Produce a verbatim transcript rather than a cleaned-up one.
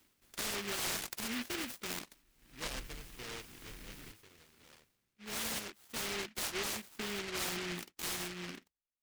Oh, yeah. You finished that? Yeah, I finished the with everything. Yeah, so the last scene when um